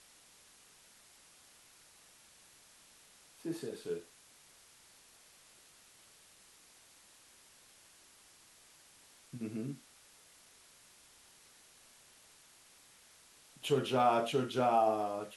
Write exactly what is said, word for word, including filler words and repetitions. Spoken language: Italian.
Sì, sì, sì. Mhm. C'ho già, c'ho già,